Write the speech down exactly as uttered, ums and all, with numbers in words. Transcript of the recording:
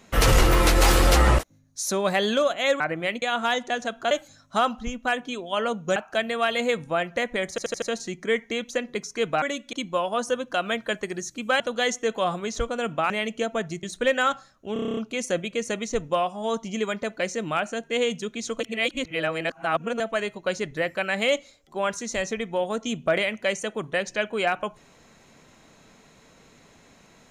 So hello everyone, क्या हाल चाल सबका। हम फ्री फायर की ऑल ऑफ बात करने वाले हैं one tap headshot secret tips and tricks के बारे में कि बहुत सभी कमेंट करते हैं इसकी बात। तो गाइस देखो, हम इस शो के अंदर बात यानी कि पर जीत पहले ना उनके सभी के सभी से बहुत इजीली वन टैप कैसे मार सकते हैं, जो कि शो का देखो कैसे ड्रैग करना है, कौन सी सेंसिटिव बहुत ही बड़े एंड कैसे आपको ड्रैग स्टाइल को यहाँ पर